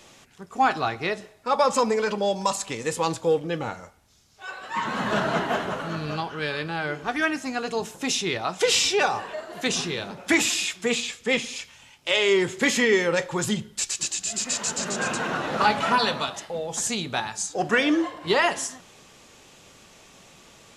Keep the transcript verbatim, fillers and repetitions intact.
I quite like it. How about something a little more musky? This one's called Nemo. mm, not really, no. Have you anything a little fishier? Fishier? Fishier. Fish, fish, fish. A fishy requisite. Like halibut or sea bass. Or bream? Yes.